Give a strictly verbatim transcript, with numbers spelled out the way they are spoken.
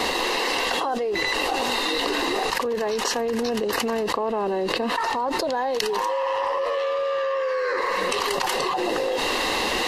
अरे कोई right side में देखना, एक और आ रहा है क्या? आ तो रहा है ये।